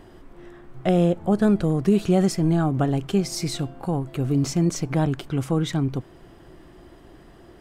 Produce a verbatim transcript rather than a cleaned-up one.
Ε, όταν το δύο χιλιάδες εννέα ο Μπαλακέ Σισοκό και ο Βινσέντ Σεγκάλ κυκλοφόρησαν το